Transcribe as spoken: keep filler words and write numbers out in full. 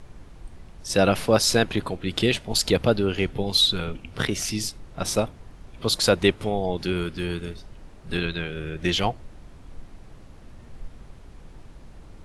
C'est à la fois simple et compliqué. Je pense qu'il n'y a pas de réponse euh, précise à ça. Je pense que ça dépend de, de, de, de, de des gens.